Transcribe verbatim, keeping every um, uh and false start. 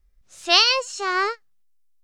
戦車